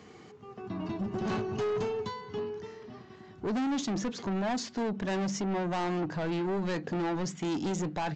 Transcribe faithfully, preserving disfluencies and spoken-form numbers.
U današnjem Srpskom mostu prenosimo vam kao i uvek novosti iz eparhije